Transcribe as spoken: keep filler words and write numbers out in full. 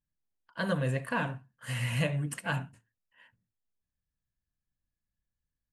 Ah, não, mas é caro. É muito caro.